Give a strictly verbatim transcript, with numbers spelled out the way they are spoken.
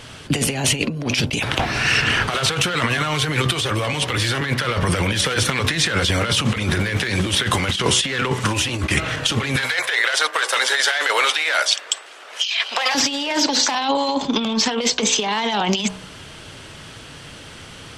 desde hace mucho tiempo. A las ocho de la mañana, once minutos, saludamos precisamente a la protagonista de esta noticia, la señora Superintendente de Industria y Comercio, Cielo Rusinque. Superintendente, gracias por estar en seis A M. Buenos días. Buenos días, Gustavo. Un saludo especial a Vanessa.